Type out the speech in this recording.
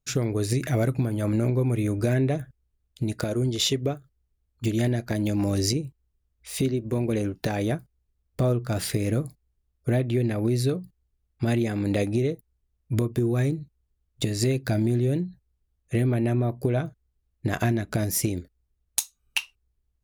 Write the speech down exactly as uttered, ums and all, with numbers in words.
Omushongozi abarikumanywa munonga omuri Uganda ni Karungi Shiba, Juliana Kanyomozi, Philip Bongole Lutaya, Paul Kafeero, Radio na Weasel, Mariam Ndagire, Bobby Wine, Jose Chameleon, Rema Namakula na Anna Kansiime.